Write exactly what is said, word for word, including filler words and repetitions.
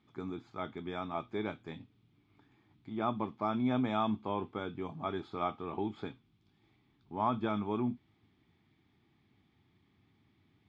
के अंदर इस तरह के बयान आते रहते हैं कि यहाँ बरतानिया में आम तौर पर जो हमारे स्लॉटर हाउस हैं वहाँ जानवरों